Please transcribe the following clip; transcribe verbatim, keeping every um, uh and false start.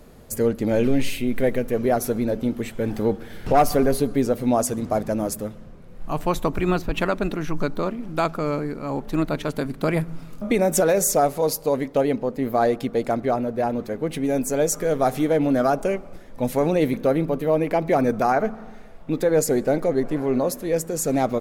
Este ultimele luni și cred că trebuia să vină timpul și pentru o astfel de surpriză frumoasă din partea noastră. A fost o primă specială pentru jucători dacă au obținut această victorie? Bineînțeles, a fost o victorie împotriva echipei campioană de anul trecut și bineînțeles că va fi remunerată conform unei victorii împotriva unei campioane, dar nu trebuie să uităm că obiectivul nostru este să ne apărăm